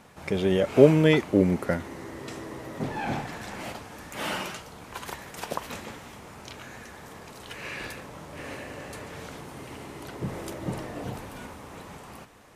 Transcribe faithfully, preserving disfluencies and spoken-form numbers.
Скажи, я умный умка.